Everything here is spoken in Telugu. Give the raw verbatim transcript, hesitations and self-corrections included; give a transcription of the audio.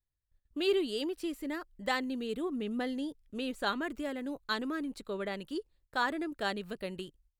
మీరు ఏమి చేసినా, దాన్ని మీరు మిమ్మల్ని, మీ సామర్థ్యాలను అనుమానించుకోవడానికి కారణం కానివ్వకండి.